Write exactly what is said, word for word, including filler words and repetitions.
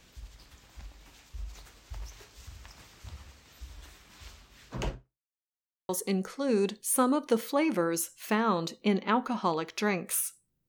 Include some of the flavors found in alcoholic drinks.